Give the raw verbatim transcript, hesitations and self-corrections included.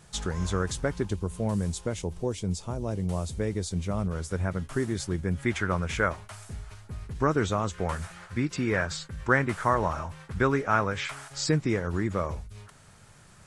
Strings are expected to perform in special portions highlighting Las Vegas and genres that haven't previously been featured on the show. Brothers Osborne, B T S, Brandi Carlile, Billie Eilish, Cynthia Erivo,